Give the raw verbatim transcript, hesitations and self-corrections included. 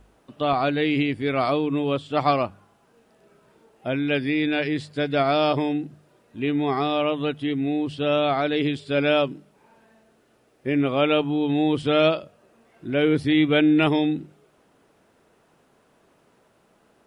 عليه فرعون والسحرة الذين استدعاهم لمعارضة موسى عليه السلام. إن غلبوا موسى ليثيبنهم